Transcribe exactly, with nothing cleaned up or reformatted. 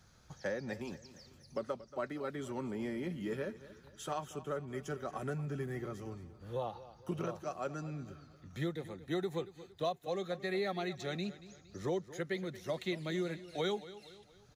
है नहीं, मतलब पार्टी वार्टी जोन नहीं है ये ये है साफ सुथरा नेचर का आनंद लेने का जोन। वाह, कुदरत का आनंद। Beautiful beautiful. तो आप फॉलो करते रहिए हमारी journey road tripping with Rocky and Mayur and OYO.